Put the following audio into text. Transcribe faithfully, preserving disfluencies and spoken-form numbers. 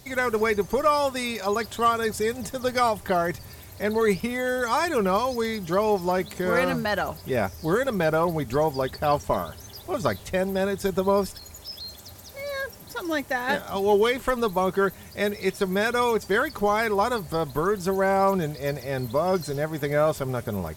figured out a way to put all the electronics into the golf cart, and we're here, I don't know, we drove like... Uh, we're in a meadow. Yeah, we're in a meadow, and we drove like how far? What was it, like ten minutes at the most? Yeah, something like that. Yeah, away from the bunker, and it's a meadow, it's very quiet, a lot of uh, birds around, and, and, and bugs and everything else. I'm not going to like